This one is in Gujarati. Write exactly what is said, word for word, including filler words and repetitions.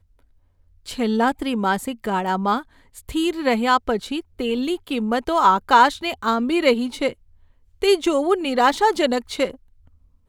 છેલ્લા ત્રિમાસિક ગાળામાં સ્થિર રહ્યા પછી તેલની કિંમતો આકાશને આંબી રહી છે, તે જોવું નિરાશાજનક છે.